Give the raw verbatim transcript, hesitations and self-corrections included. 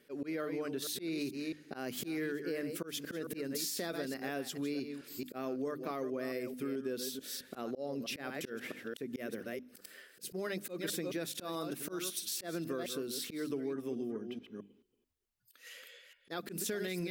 we are going to see uh, here in First Corinthians seven as we uh, work our way through this uh, long chapter together. This morning, focusing just on the first seven verses, hear the word of the Lord. Now concerning